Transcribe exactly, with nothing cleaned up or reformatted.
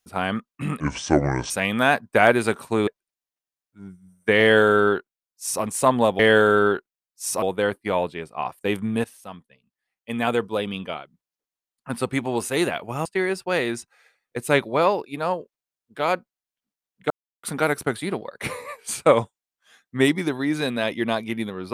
time, if someone is saying that, that is a clue. They're on some level, their their theology is off. They've missed something, and now they're blaming God. And so people will say that, well, mysterious ways. It's like, well, you know, God, God works and God expects you to work. So maybe the reason that you're not getting the result